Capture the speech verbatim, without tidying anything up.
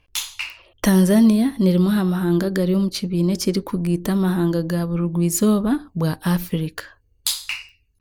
Tanzania nirimwe aha mahanga gari omu kibiina ekirikugiita amahanga ga burugwizooba bwa Africa.